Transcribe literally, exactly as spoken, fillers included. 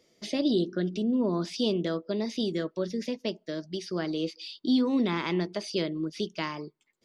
La serie continuó siendo conocido por sus efectos visuales y una anotación musical.